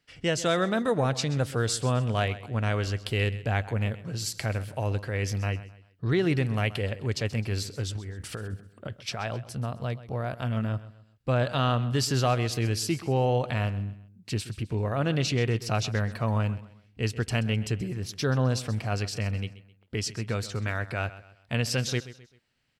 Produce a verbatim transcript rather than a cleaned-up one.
Yeah, so I remember watching the first one like when I was a kid, back when it was kind of all the craze, and I really didn't like it, which I think is, is weird for a child to not like Borat. I don't know. But um, this is obviously the sequel, and just for people who are uninitiated, Sacha Baron Cohen is pretending to be this journalist from Kazakhstan, and he basically goes to America and essentially